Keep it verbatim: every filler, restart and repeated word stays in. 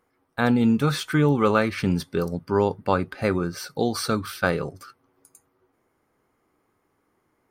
An industrial relations bill brought by Powers also failed.